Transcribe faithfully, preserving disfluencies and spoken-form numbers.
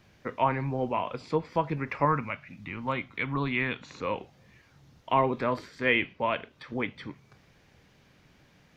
on your mobile. It's so fucking retarded, in my opinion, dude. Like, it really is. So, I don't know what else to say, but to wait to